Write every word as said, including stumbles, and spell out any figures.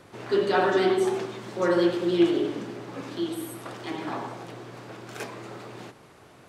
good government, orderly community, peace, and health.